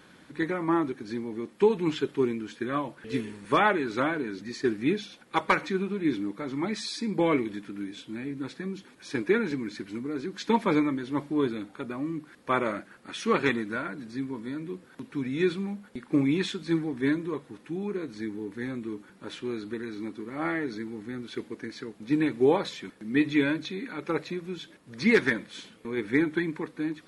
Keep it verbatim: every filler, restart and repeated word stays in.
Porque Gramado que desenvolveu todo um setor industrial de várias áreas de serviços a partir do turismo. É o caso mais simbólico de tudo isso, né? E nós temos centenas de municípios no Brasil que estão fazendo a mesma coisa, cada um para a sua realidade, desenvolvendo o turismo e com isso desenvolvendo a cultura, desenvolvendo as suas belezas naturais, desenvolvendo o seu potencial de negócio mediante atrativos de eventos. O evento é importante.